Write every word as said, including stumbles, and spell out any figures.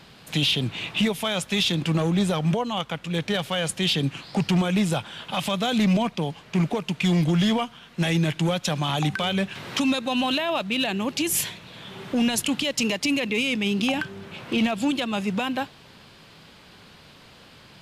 station. Hiyo fire station tunauliza mbona wakatuletea fire station kutumaliza? Afadhali moto tulikuwa tukiunguliwa na inatuacha mahali pale. Tumebomolewa bila notice. Unastukia tingatinga ndio hiyo imeingia, inavunja mavibanda.